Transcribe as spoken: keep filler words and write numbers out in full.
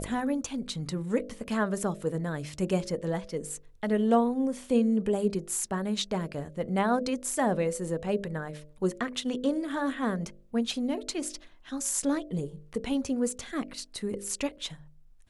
It's her intention to rip the canvas off with a knife to get at the letters, and a long, thin-bladed Spanish dagger that now did service as a paper knife was actually in her hand when she noticed how slightly the painting was tacked to its stretcher.